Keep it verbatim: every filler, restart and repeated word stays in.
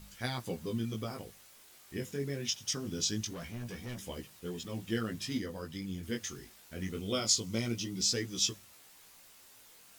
half of them in the battle. If they managed to turn this into a hand-to-hand fight, there was no guarantee of Ardenian victory, and even less of managing to save the